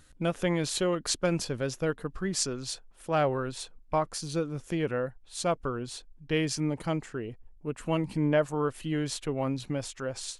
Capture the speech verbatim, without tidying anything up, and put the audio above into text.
Nothing is so expensive as their caprices, flowers, boxes at the theater, suppers, days in the country, which one can never refuse to one's mistress.